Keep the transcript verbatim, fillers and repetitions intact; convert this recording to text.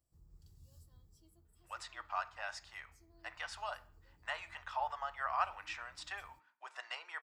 What's in your podcast queue? And guess what? Now you can call them on your auto insurance too with the Name Your